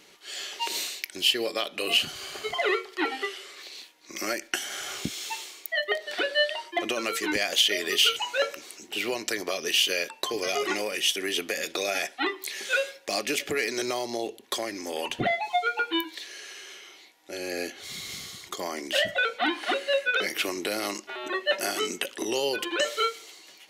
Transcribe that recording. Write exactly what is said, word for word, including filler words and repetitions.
and see what that does. Right. I don't know if you'll be able to see this. There's one thing about this uh, cover that I've noticed, there is a bit of glare. But I'll just put it in the normal coin mode. Uh, coins. Next one down. And load.